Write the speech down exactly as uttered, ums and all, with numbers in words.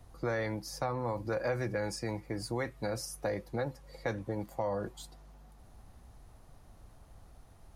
claimed some of the evidence in his witness statement had been forged.